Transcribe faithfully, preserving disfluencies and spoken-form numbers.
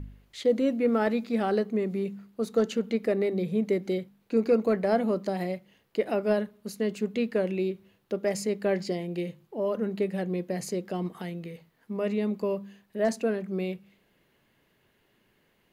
शदीद बीमारी की हालत में भी उसको छुट्टी करने नहीं देते, क्योंकि उनको डर होता है कि अगर उसने छुट्टी कर ली तो पैसे कट जाएंगे और उनके घर में पैसे कम आएंगे। मरियम को रेस्टोरेंट में